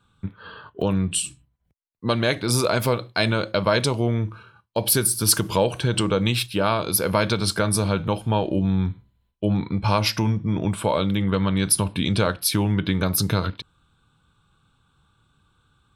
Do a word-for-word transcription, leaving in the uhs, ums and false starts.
Und man merkt, es ist einfach eine Erweiterung, ob es jetzt das gebraucht hätte oder nicht. Ja, es erweitert das Ganze halt nochmal um, um ein paar Stunden und vor allen Dingen, wenn man jetzt noch die Interaktion mit den ganzen Charakteren